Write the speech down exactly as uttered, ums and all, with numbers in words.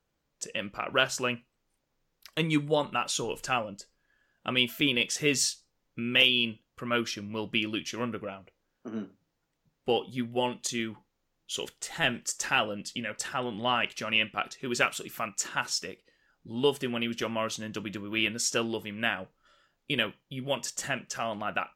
to Impact Wrestling. And you want that sort of talent. I mean, Phoenix, his main promotion will be Lucha Underground. Mm-hmm. But you want to sort of tempt talent, you know, talent like Johnny Impact, who was absolutely fantastic. Loved him when he was John Morrison in W W E and I still love him now. You know, you want to tempt talent like that